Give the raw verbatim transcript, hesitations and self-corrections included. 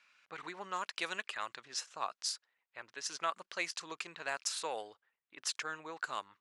But we will not give an account of his thoughts, and this is not the place to look into that soul. Its turn will come.